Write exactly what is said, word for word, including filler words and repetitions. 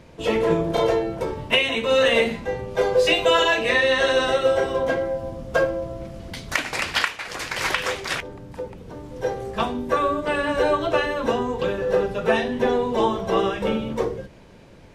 Anybody sing my girl? Come from Alabama with a banjo on my knee.